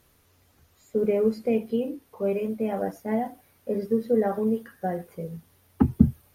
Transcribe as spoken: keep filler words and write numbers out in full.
Zure usteekin koherentea bazara, ez duzu lagunik galtzen.